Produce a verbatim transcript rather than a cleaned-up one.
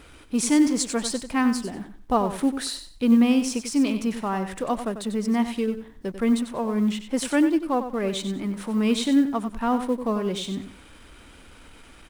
He sent his trusted counselor, Paul Fuchs, in May sixteen eighty-five to offer to his nephew, the Prince of Orange, his friendly cooperation in the formation of a powerful coalition.